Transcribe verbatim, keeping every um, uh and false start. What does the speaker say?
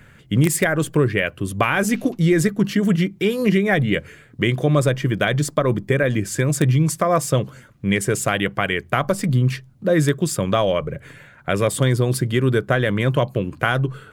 Iniciar os projetos básico e executivo de engenharia, bem como as atividades para obter a licença de instalação, necessária para a etapa seguinte da execução da obra. As ações vão seguir o detalhamento apontado